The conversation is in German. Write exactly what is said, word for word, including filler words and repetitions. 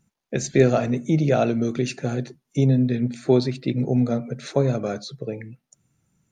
Es wäre eine ideale Möglichkeit, ihnen den vorsichtigen Umgang mit Feuer beizubringen.